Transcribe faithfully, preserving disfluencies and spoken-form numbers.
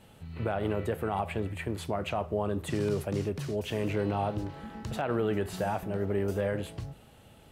about, you know, different options between the Smart Shop one and two, if I needed a tool change or not, and just had a really good staff, and everybody was there just